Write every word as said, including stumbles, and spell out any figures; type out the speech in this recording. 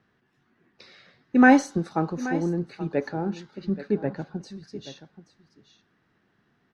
Die meisten frankophonen Quebecer sprechen Quebecer Französisch.